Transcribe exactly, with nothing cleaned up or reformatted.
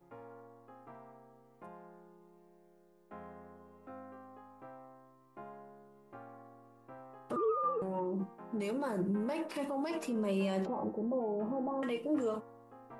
Ờ, nếu mà make hay không make thì mày à, chọn cái màu hai ba đấy cũng được.